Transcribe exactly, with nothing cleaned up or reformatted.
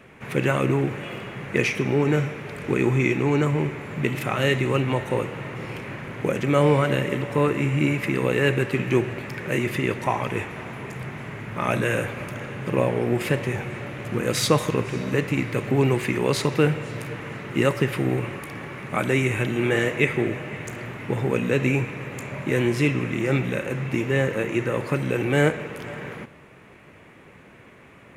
فجعلوا يشتمونه ويهينونه بالفعال والمقال، وأجمعوا على إلقائه في غيابة الجب أي في قعره على رعوفته، وهي الصخرة التي تكون في وسطه يقف عليها المائح، وهو الذي ينزل ليملأ الدلاء إذا قل الماء